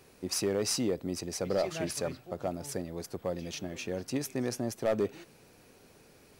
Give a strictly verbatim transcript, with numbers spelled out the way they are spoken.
И всей России отметили собравшиеся. Пока на сцене выступали начинающие артисты местной эстрады,